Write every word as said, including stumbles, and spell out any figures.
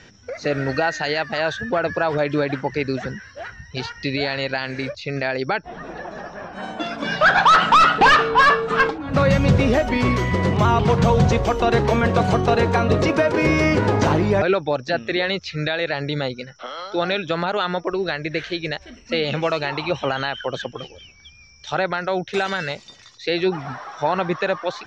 से नुगा साया फाया सबुआड़े पूरा व्हाइट व्हाइट पकई दउछन हिस्ट्री आनी रांडी छिंडाली बट दो एमिति हेबी मा पठाउची फोटो रे कमेंट फोटो रे कांदुची बेबी हेलो बरजात्री आनी छिंडाली रांडी माइकिना तू अनिल जमारू आम पटू गांडी देखैकिना से ए बड़ गांडी की हलाना एपड़ सपड़ थरे बांड उठिला माने से जो फोन भितर पसी